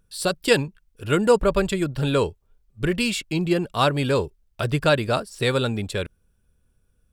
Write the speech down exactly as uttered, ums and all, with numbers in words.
సత్యన్ రెండో ప్రపంచ యుద్ధంలో బ్రిటిష్ ఇండియన్ ఆర్మీలో అధికారిగా సేవలందించారు.